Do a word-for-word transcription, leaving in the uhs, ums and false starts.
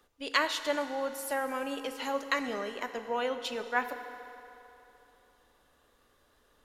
The Ashton Awards ceremony is held annually at the Royal Geographical